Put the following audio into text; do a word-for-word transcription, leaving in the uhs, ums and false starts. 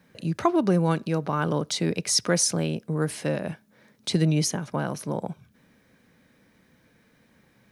you probably want your bylaw to expressly refer to the New South Wales law.